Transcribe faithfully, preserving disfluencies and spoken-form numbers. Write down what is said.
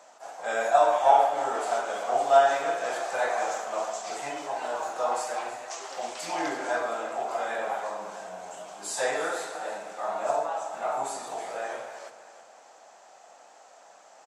Uh, elke half uur zijn er rondleidingen. Deze trekken vanaf het begin van de tentoonstelling. Om tien uur hebben we een optreden van uh, de Sailors en Carmel, een akoestisch optreden.